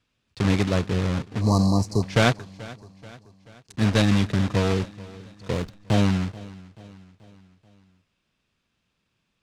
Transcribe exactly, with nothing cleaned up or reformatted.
to make it like a one muscle track, and then you can call it, it's called hone.